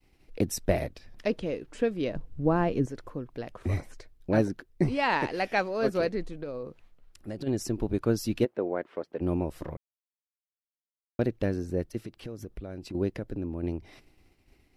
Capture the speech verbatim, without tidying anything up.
It's bad. Okay, trivia. Why is it called Black Frost? Why is it? Yeah, like I've always okay. wanted to know. That one is simple because you get the white frost, the normal frost. What it does is that if it kills the plants, you wake up in the morning,